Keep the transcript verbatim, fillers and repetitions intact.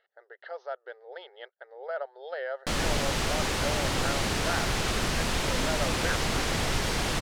And because I'd been lenient and let them live, he was one going round back, and so let us